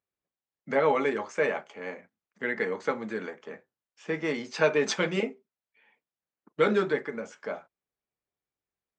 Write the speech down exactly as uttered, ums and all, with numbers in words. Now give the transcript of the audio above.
내가 원래 역사에 약해. 그러니까 역사 문제를 낼게. 세계 이 차 대전이 몇 년도에 끝났을까?